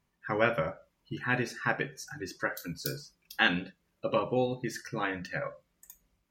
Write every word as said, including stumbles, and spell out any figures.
However, he had his habits and his preferences, and, above all, his clientele.